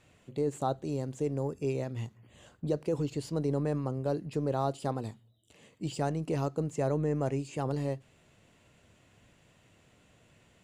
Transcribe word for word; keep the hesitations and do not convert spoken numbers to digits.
सात A M से नौ A M है, जबकि खुशकिस्मत दिनों में मंगल जुमेरात शामिल है। ईशानी के हाकिम सियारों में मरीज़ शामिल है।